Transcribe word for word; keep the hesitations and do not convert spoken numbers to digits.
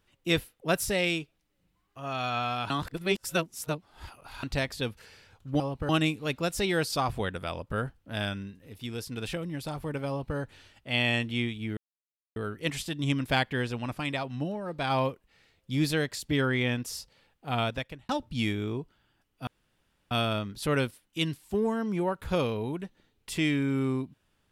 if let's say, uh, makes the, the context of wanting, like, let's say you're a software developer, and if you listen to the show and you're a software developer, and you you you're interested in human factors and want to find out more about user experience uh, that can help you uh, um, sort of inform your code to